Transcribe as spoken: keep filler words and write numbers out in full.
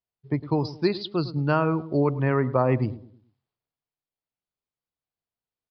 because this was no ordinary baby.